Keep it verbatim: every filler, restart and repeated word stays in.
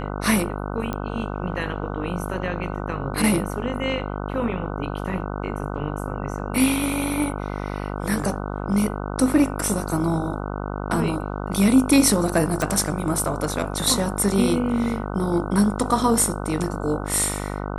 はい、ここいいみたいなことをインスタで上げてたので、はい、それで興味持って行きたいってずっと思ってたんですよね。えー、なんかネットフリックスだかのあの、はい、リアリティショーだかでなんか確か見ました私は。女子アツリーのなんとかハウスっていうなんかこう